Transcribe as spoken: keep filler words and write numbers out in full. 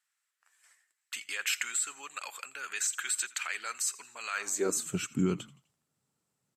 Die Erdstöße wurden auch an der Westküste Thailands und Malaysias verspürt.